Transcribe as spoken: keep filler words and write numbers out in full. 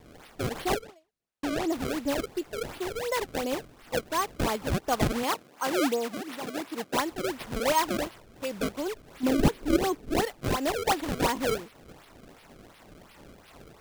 किती सुंदरपणे एका ताज्या तवरण्या आणि मोहक जागेत रूपांतरित झाले आहे हे बघून म्हणजे खरोखर आनंद झाला आहे.